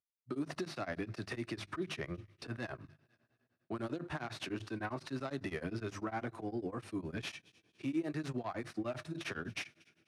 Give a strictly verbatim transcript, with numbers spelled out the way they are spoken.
Booth decided to take his preaching to them. When other pastors denounced his ideas as radical or foolish, he and his wife left the church